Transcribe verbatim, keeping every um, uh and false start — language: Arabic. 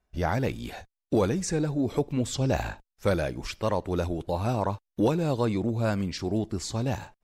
عليه، وليس له حكم الصلاة، فلا يشترط له طهارة ولا غيرها من شروط الصلاة،